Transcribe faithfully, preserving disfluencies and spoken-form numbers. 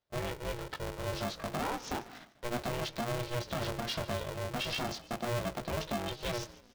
мы видим твоего жесткого баланса, потому что у них есть тоже большой, большой шанс попадания, потому что у них есть